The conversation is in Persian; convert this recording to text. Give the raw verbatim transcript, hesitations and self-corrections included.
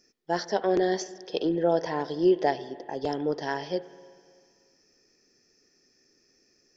وقت آن است که این را تغییر دهید اگر متعهد